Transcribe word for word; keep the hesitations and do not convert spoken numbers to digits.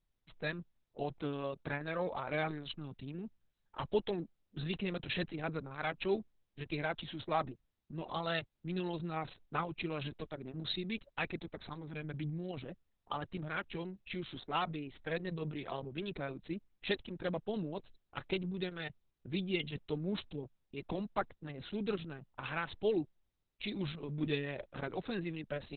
systém od uh, trénerov a realizačného tímu a potom zvykneme to všetci hádzať na hráčov, že tí hráči sú slabí. No ale minulosť nás naučila, že to tak nemusí byť, aj keď to tak samozrejme byť môže, ale tým hráčom, či už sú slabí, stredne dobrí alebo vynikajúci, všetkým treba pomôcť a keď budeme vidieť, že to mužstvo je kompaktné, je súdržné a hrá spolu, či už bude hrať ofenzívny pressing,